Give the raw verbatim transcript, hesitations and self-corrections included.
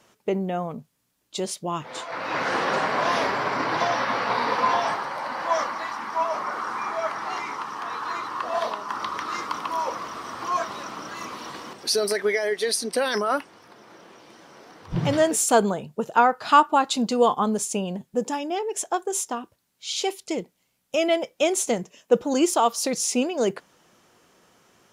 been known. Just watch. Sounds like we got here just in time, huh? And then suddenly, with our cop-watching duo on the scene, the dynamics of the stop shifted. In an instant, the police officer seemingly